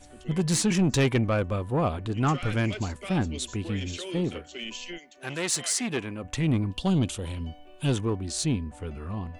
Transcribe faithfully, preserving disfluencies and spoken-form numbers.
But the decision taken by Bavois did not prevent my friends speaking in his favor, and they succeeded in obtaining employment for him, as will be seen further on.